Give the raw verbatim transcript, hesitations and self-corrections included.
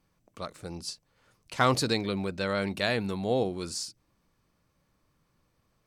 Black Ferns countered England with their own game, the more was